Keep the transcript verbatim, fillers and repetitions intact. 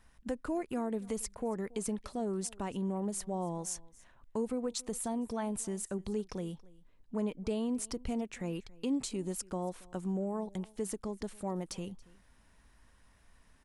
The courtyard of this quarter is enclosed by enormous walls, over which the sun glances obliquely, when it deigns to penetrate into this gulf of moral and physical deformity.